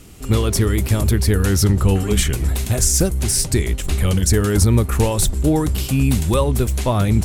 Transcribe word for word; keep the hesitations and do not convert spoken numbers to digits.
Military Counterterrorism Coalition has set the stage for counterterrorism across four key, well-defined